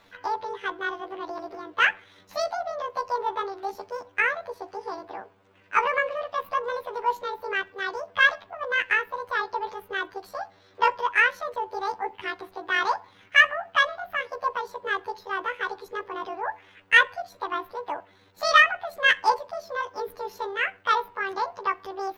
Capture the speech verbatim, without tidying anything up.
April ಹದಿನಾರರಂದು ನಡೆಯಲಿದೆ ಅಂತ ಶ್ರೀದೇವಿ ನೃತ್ಯ ಕೇಂದ್ರದ ನಿರ್ದೇಶಕಿ ಆರತಿ ಶೆಟ್ಟಿ ಹೇಳಿದರು. ಅವರು ಮಂಗಳೂರು ಪ್ರೆಸ್ ಕ್ಲಬ್ನಲ್ಲಿ ಸುದ್ದಿಗೋಷ್ಠಿ ನಡೆಸಿ ಮಾತನಾಡಿ, ಕಾರ್ಯಕ್ರಮವನ್ನು ಆಸರೆ ಚಾರಿಟಬಲ್ ಟ್ರಸ್ಟ್ನ ಅಧ್ಯಕ್ಷೆ ಡಾಕ್ಟರ್ ಆಶಾ ಜ್ಯೋತಿ ರೈ ಉದ್ಘಾಟಿಸುತ್ತಿದ್ದಾರೆ ಹಾಗೂ ಕನ್ನಡ ಸಾಹಿತ್ಯ ಪರಿಷತ್ನ ಅಧ್ಯಕ್ಷರಾದ ಹರಿಕೃಷ್ಣ ಪುನರೂರು ಅಧ್ಯಕ್ಷತೆ ವಹಿಸಲಿದ್ದು, Sri Ramakrishna educational ಇನ್ಸ್ಟಿಟ್ಯೂಷನ್ನ correspondent doctor B